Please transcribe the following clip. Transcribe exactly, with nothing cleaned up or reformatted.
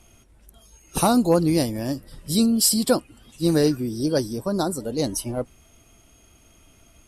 韩国女演员殷熙正因为与一个已婚男子的恋情而